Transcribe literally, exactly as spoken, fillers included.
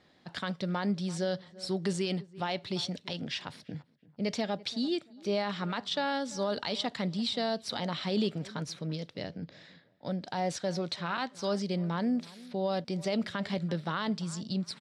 erkrankte Mann diese so gesehen weiblichen Eigenschaften. In der Therapie der Hamadscha soll Aisha Kandisha zu einer Heiligen transformiert werden. Und als Resultat soll sie den Mann vor denselben Krankheiten bewahren, die sie ihm